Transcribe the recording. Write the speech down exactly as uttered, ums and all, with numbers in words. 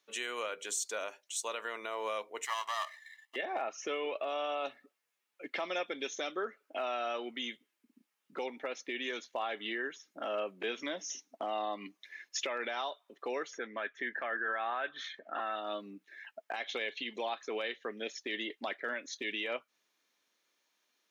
you uh, just uh, just let everyone know uh, what you're all about. Yeah, so uh, coming up in December uh, will be Golden Press Studios five years of business. Um, started out, of course, in my two-car garage, um, actually a few blocks away from this studio, my current studio.